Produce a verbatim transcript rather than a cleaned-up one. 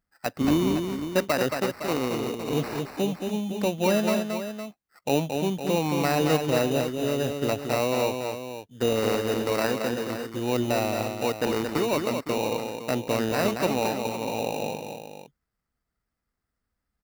¿A ti te parece que es un punto bueno o un punto malo que haya sido desplazado de, del horario televisivo la, o televisivo, tanto, tanto online como